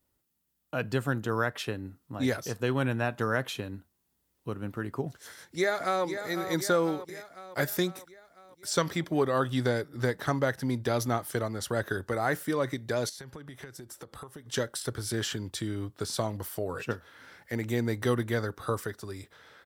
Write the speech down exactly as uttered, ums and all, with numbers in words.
a different direction. Like yes. if they went in that direction, would have been pretty cool. Yeah, um, yeah and, and yeah, so yeah, um, I think yeah, yeah, some people would argue that that Come Back to Me does not fit on this record, but I feel like it does simply because it's the perfect juxtaposition to the song before it. Sure. And again, they go together perfectly.